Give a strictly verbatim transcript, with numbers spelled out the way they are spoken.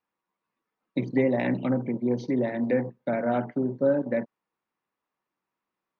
If they land on a previously landed paratrooper, that